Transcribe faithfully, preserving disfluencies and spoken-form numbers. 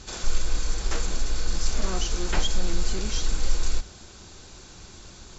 Спрашиваю, за что не материшься?